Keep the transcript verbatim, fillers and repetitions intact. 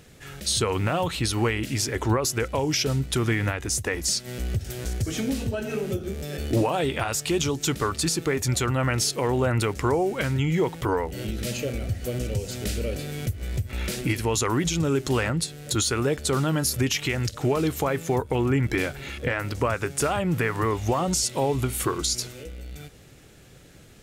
So now his way is across the ocean to the United States. Why are scheduled to participate in tournaments Orlando Pro and New York Pro? It was originally planned to select tournaments which can qualify for Olympia, and by the time they were ones of the first.